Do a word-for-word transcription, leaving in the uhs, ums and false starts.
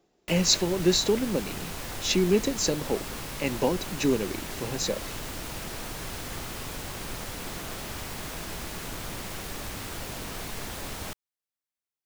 As for the stolen money, she remitted some home and bought jewelry for herself.